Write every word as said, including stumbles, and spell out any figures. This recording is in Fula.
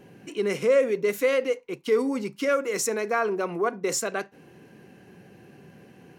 ina heewi defeede e kewuuji keewɗi e Sénégal ngam waɗde sadak